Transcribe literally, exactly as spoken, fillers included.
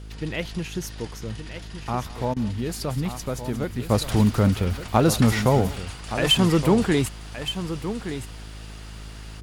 Ich bin echt eine Schissbuchse. Ach komm, hier ist doch nichts, was dir wirklich was tun könnte. Alles nur Show. Alles schon so dunkel. Alles schon so dunkel.